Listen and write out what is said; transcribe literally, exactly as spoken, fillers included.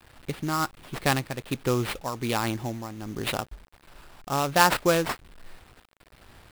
If not, he's kind of got to keep those R B I and home run numbers up. Uh, Vasquez,